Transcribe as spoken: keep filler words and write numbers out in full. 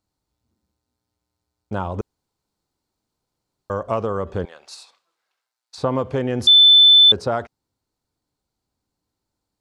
Now, there are other opinions. Some opinions it's actually